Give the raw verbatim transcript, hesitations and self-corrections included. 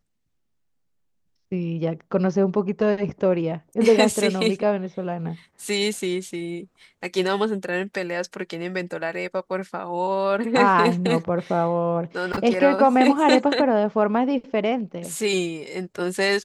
Sí, ya conoces un poquito de la historia de Sí, gastronómica venezolana. sí, sí, sí. Aquí no vamos a entrar en peleas por quién inventó la arepa, por favor. Ay, no, por favor. No, no Es que quiero. comemos arepas, pero de formas diferentes. Sí, entonces